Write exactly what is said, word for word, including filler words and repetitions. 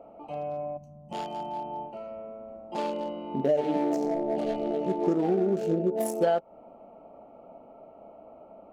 горит и кружится